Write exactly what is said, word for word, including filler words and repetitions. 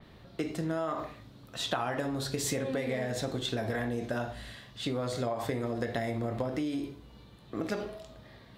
इतना स्टारडम उसके सिर पे गया ऐसा कुछ लग रहा नहीं था. She was laughing all the time और बहुत ही मतलब